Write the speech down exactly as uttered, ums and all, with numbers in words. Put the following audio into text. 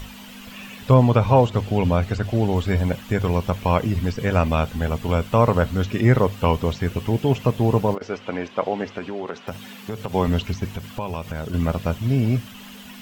Tuo on muuten hauska kulma. Ehkä se kuuluu siihen tietyllä tapaa ihmiselämään, että meillä tulee tarve myöskin irrottautua siitä tutusta, turvallisesta, niistä omista juurista, jotta voi myöskin sitten palata ja ymmärtää, että niin,